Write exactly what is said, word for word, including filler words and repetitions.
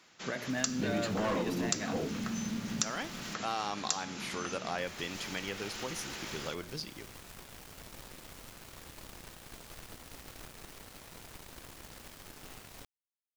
recommend maybe uh, tomorrow just hang out. All right. Um, I'm sure that I have been to many of those places because I would visit you.